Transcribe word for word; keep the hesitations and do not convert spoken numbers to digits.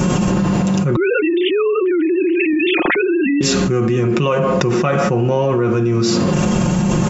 will be employed to fight for more revenues.